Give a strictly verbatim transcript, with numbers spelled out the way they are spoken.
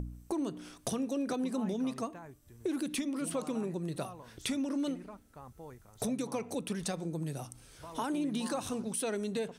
그러면 건건감리가 뭡니까? 이렇게 되물을 수밖에 없는 겁니다. 되물으면 공격할 꼬투리를 잡은 겁니다. 아니 네가 한국 사람인데